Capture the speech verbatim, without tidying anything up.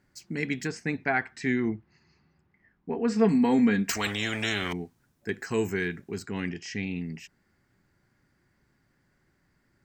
maybe just think back to what was the moment when you knew that COVID was going to change?